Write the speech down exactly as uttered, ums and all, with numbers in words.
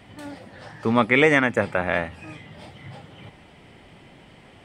तुम अकेले जाना चाहता है?